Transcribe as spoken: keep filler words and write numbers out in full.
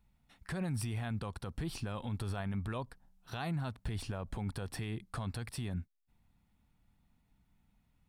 können Sie Herrn Doktor Pichler unter seinem Blog reinhardpichler punkt a t kontaktieren.